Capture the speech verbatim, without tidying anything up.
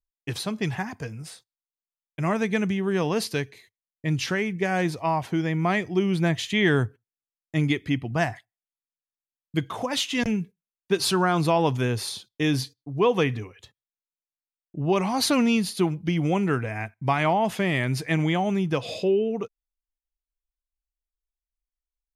if something happens? And are they going to be realistic and trade guys off who they might lose next year and get people back? The question that surrounds all of this is, will they do it? What also needs to be wondered at by all fans, and we all need to hold